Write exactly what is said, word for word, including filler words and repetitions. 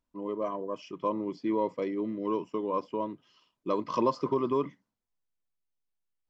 نويبع وراس شيطان وسيوة وفيوم والأقصر وأسوان. لو أنت خلصت كل دول